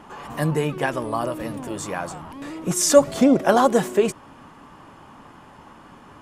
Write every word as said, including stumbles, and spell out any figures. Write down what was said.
And they got a lot of enthusiasm. It's so cute. I love the face.